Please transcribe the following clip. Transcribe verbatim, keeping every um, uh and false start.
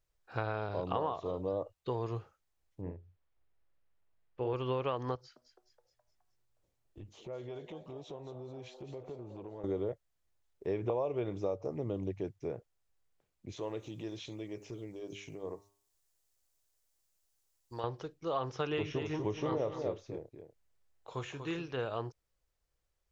He, Ondan ama sonra doğru. hı, Doğru doğru anlat. iki ay gerek yok dedi. Sonra dedi işte bakarız duruma göre. Evde var benim zaten de memlekette. Bir sonraki gelişimde getiririm diye düşünüyorum. Mantıklı. Antalya'ya Koşu, gittiğin koşu mu yapsa yapsa ya? koşu değil de